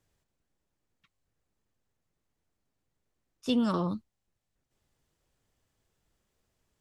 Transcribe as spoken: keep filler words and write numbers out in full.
จริงเหรอ